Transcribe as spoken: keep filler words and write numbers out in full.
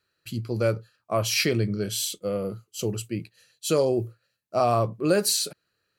people that are shilling this, uh, so to speak. So uh, let's